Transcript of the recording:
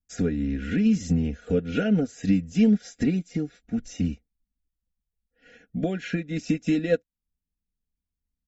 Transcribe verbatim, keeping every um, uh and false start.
В своей жизни Ходжа Насреддин встретил в пути. Больше десяти лет